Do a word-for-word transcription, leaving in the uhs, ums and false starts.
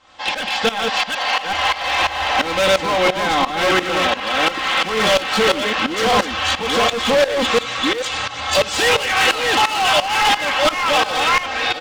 And then it's throw it down. There we go. three on two. Puts on the three. Yes. Auxilia.